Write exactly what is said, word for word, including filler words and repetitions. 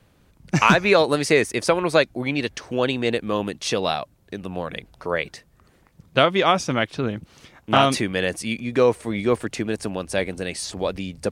I'd be all, let me say this. If someone was like, we need a twenty-minute moment chill out in the morning, great. That would be awesome, actually. Not um, two minutes. You you go for you go for two minutes and one second, and a sw- the